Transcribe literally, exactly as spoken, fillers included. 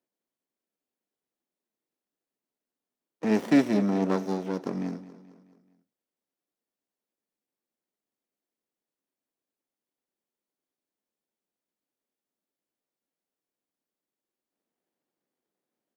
Eh, sí, sí, me vi las dos ya también.